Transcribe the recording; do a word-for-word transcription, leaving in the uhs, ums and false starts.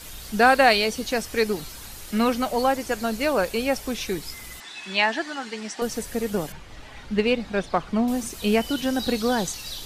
Да-да, я сейчас приду. Нужно уладить одно дело, и я спущусь. Неожиданно донеслось из коридора. Дверь распахнулась, и я тут же напряглась,